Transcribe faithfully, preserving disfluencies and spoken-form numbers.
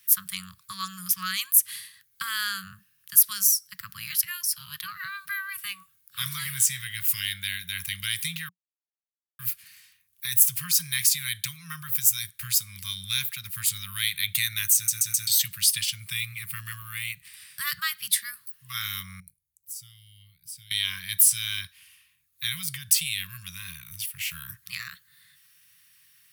something along those lines. Um, this was a couple years ago, so I don't remember everything. I'm looking to see if I can find their, their thing, but I think you're... It's the person next to you, and I don't remember if it's the person on the left or the person on the right. Again, that's a, it's a superstition thing, if I remember right. That might be true. Um. So, so yeah, it's... Uh, and it was good tea, I remember that, that's for sure. Yeah.